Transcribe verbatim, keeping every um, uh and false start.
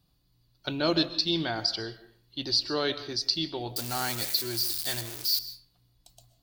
A noted tea master, he destroyed his tea bowl denying it to his enemies.